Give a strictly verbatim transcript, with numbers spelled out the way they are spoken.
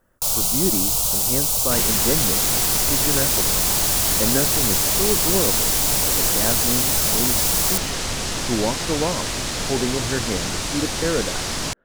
For beauty, enhanced by endearment, is ineffable, and nothing is so adorable as a dazzling, tiny creature who walks along, holding in her hand the key to paradise,